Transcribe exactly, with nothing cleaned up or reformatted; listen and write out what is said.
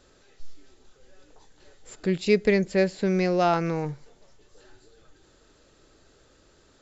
включи принцессу милану